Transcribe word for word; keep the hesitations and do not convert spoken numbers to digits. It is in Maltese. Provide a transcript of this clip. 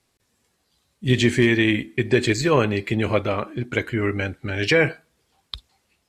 Jiġifieri d-deċiżjoni kien joħodha l-Procurement Manager?